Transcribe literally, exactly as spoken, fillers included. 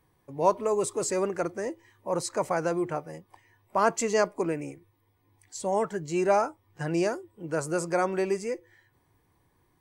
बहुत लोग उसको सेवन करते हैं और उसका फ़ायदा भी उठाते हैं। पांच चीज़ें आपको लेनी है। सौंठ, जीरा, धनिया दस दस ग्राम ले लीजिए।